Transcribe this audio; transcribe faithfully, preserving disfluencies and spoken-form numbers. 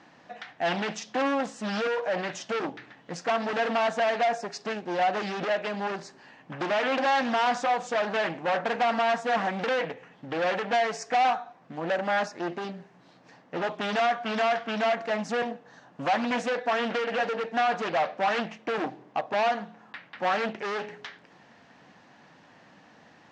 N H two सी O N H two, इसका molar mass आएगा sixty, तो याद है यूरिया के moles, divided by mass of solvent, water का मास है हंड्रेड डिवाइडेड बाय इसका मोलर मास एटीन। देखो P not P not P not cancel, one में से पॉइंट एट गया तो कितना हो जाएगा point two upon point eight.